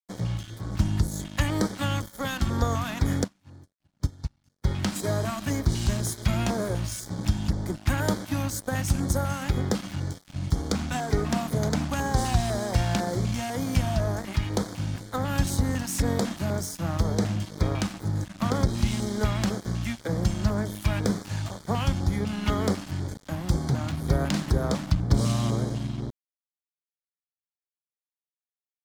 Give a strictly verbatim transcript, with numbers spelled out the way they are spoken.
Space and time, better off anyway. Yeah, yeah. I should have seen the sign. I hope you know you ain't my friend. I hope you know you ain't my friend of mine.